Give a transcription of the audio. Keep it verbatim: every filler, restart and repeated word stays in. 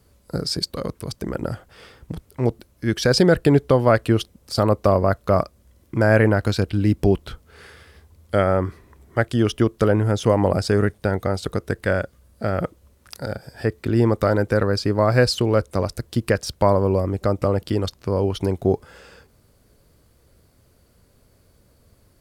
siis toivottavasti mennään. Mutta mut yksi esimerkki nyt on vaikka just sanotaan vaikka nämä erinäköiset liput. Öö, mäkin just juttelen yhden suomalaisen yrittäjän kanssa, joka tekee öö, Heikki Liimatainen, terveisiä vaan Hessulle, tällaista Kikets-palvelua, mikä on tällainen kiinnostava uusi niin kuin